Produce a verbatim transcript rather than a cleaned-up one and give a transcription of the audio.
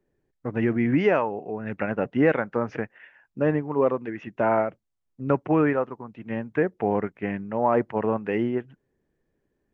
donde yo vivía o, o en el planeta Tierra. Entonces, no hay ningún lugar donde visitar. No puedo ir a otro continente porque no hay por dónde ir.